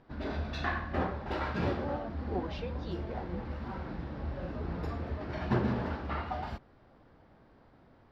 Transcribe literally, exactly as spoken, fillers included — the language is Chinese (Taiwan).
五十几人。